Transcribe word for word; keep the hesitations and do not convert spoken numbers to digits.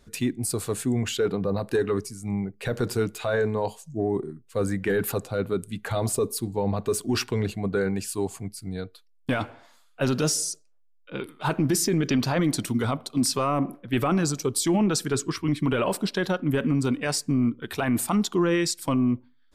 Aktivitäten zur Verfügung stellt. Und dann habt ihr ja, glaube ich, diesen Capital-Teil noch, wo quasi Geld verteilt wird. Wie kam es dazu? Warum hat das ursprüngliche Modell nicht so funktioniert? Ja, also das äh, hat ein bisschen mit dem Timing zu tun gehabt. Und zwar, wir waren in der Situation, dass wir das ursprüngliche Modell aufgestellt hatten. Wir hatten unseren ersten äh, kleinen Fund geraced von